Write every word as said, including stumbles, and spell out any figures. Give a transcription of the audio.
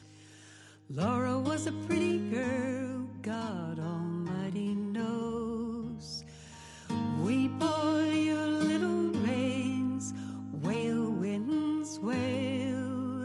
Laura was a pretty girl, God Almighty knows. Weep all your little rains, wail winds, wail.